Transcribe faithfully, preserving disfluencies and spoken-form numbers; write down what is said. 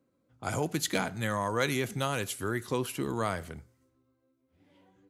I hope it's gotten there already. If not, it's very close to arriving.